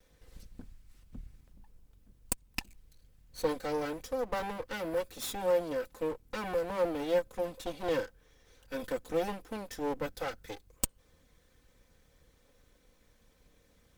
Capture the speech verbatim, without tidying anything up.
Sonkawanto bano amma kisiwa nyako amma no ameye kronti hina anka kroyin puntu batape